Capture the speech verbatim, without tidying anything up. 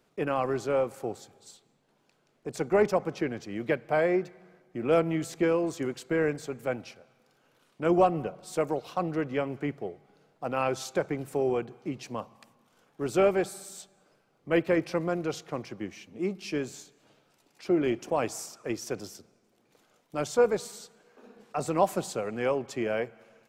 in our reserve forces. It's a great opportunity. You get paid, you learn new skills, you experience adventure. No wonder several hundred young people are now stepping forward each month. Reservists make a tremendous contribution. Each is truly twice a citizen. Now, service as an officer in the old T A